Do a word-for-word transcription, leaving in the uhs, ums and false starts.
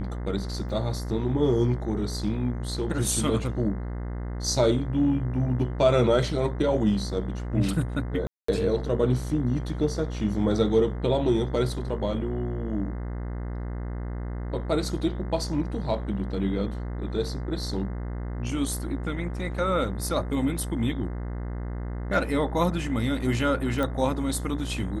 Parece que você tá arrastando uma âncora, assim, o seu objetivo é, tipo, sair do, do, do Paraná e chegar no Piauí, sabe? Tipo, é, é um trabalho infinito e cansativo, mas agora pela manhã parece que eu trabalho... Parece que o tempo passa muito rápido, tá ligado? Eu tenho essa impressão. Justo. E também tem aquela, sei lá, pelo menos comigo. Cara, eu acordo de manhã, eu já, eu já acordo mais produtivo.